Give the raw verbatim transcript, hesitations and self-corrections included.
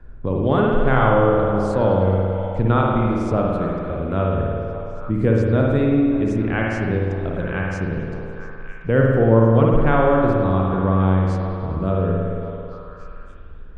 But one power of the soul cannot be the subject of another, because nothing is the accident of an accident. Therefore, one power does not arise from another.